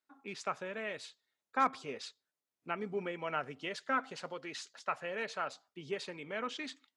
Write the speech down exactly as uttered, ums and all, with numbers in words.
οι σταθερές, κάποιες, να μην πούμε οι μοναδικές, κάποιες από τις σταθερές σας πηγές ενημέρωσης